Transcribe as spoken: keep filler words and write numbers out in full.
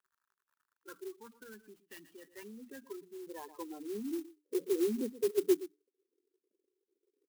La proposta d'assistència tècnica contindrà com a mínim documents específics.